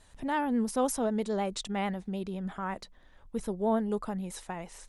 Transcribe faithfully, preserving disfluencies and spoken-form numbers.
Panarin was also a middle-aged man of medium height, with a worn look on his face.